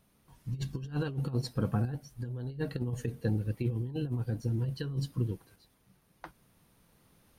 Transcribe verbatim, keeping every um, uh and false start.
Disposar de locals preparats de manera que no afecten negativament l'emmagatzematge dels productes.